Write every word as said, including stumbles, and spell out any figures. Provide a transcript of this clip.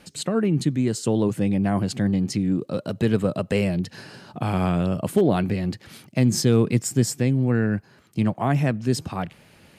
starting to be a solo thing and now has turned into a, a bit of a, a band, uh, a full-on band. And so it's this thing where, you know, I have this podcast